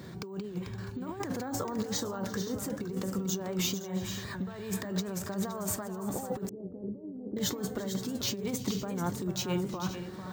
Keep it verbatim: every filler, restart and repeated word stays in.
истории, но в этот раз он решил открыться перед окружающими. Борис также рассказал о своем опыте, когда ему пришлось пройти через трепанацию черепа.